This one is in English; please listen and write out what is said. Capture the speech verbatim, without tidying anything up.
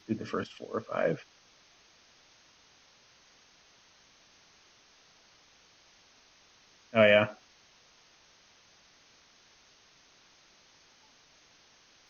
do the first four or five. Oh yeah.